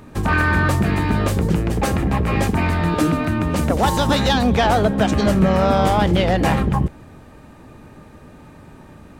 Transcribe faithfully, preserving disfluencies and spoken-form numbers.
There was of a young girl first in the morning.